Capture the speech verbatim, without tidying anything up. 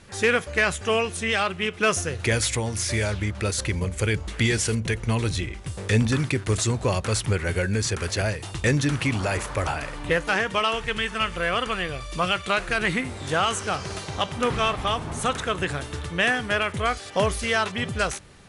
सिर्फ Castrol C R B plus से। Castrol C R B plus की मुनफरिद P S M technology engine के पुर्जों को आपस में रगड़ने से बचाए, इंजन की लाइफ बढ़ाए। कहता है बड़ा होकर मैं इतना ड्राइवर बनेगा, मगर ट्रक का नहीं जहाज का अपनों का ख्वाब सच कर दिखाए। मैं, मेरा ट्रक और सी आर बी प्लस।